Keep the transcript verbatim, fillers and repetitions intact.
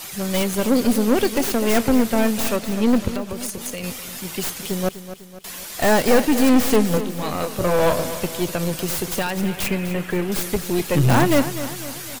в неї зануритися, але я пам'ятаю, що от мені не подобався цей якийсь такий... Я тоді інстинктивно думала про такі там якісь соціальні чинники, успіху і так далі.